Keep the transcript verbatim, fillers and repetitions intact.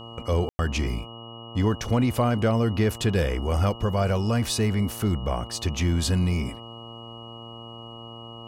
dot org. Your twenty-five dollars gift today will help provide a life-saving food box to Jews in need.